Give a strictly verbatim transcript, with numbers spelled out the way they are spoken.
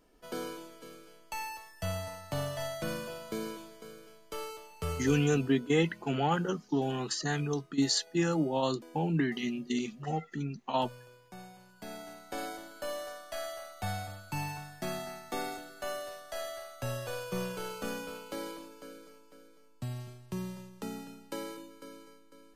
Union Brigade Commander Colonel Samuel P. Spear was wounded in the mopping up.